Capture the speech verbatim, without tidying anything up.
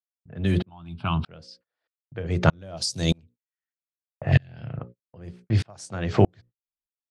en utmaning framför oss. Vi behöver hitta en lösning. Eh, och vi, vi fastnar i fokus